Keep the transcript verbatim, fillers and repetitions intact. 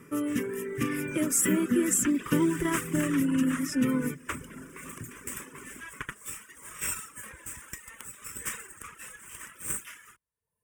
Eu sei que se encontra feliz no...